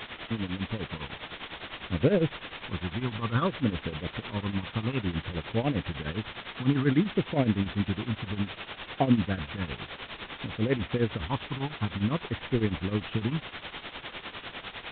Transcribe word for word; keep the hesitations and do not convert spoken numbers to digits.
Now this was revealed by the Health Minister, Doctor Oren Mothaledi, in Polokwane today, when he released the findings into the incident on that day. Mothaledi says the hospital had not experienced load shedding,